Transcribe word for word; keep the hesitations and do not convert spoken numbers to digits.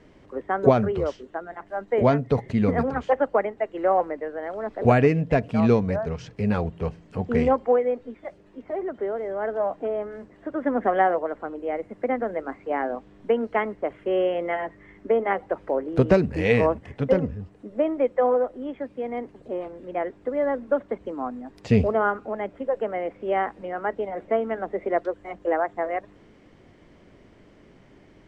cruzando un río, cruzando una frontera. ¿Cuántos kilómetros? En algunos casos cuarenta kilómetros, en algunos casos cuarenta kilómetros en auto, ok. Y no pueden, y, y ¿sabes lo peor, Eduardo? Eh, nosotros hemos hablado con los familiares, esperaron demasiado, ven canchas llenas, ven actos políticos. Totalmente, totalmente. Ven, ven de todo, y ellos tienen, eh, mira, te voy a dar dos testimonios. Sí. Una, una chica que me decía, mi mamá tiene Alzheimer, no sé si la próxima vez que la vaya a ver,